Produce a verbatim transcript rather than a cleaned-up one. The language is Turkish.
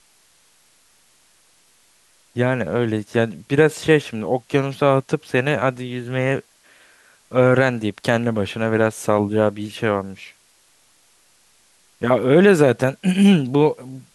Yani öyle yani biraz şey, şimdi okyanusa atıp seni hadi yüzmeye öğren deyip kendi başına biraz salacağı bir şey olmuş. Ya öyle zaten bu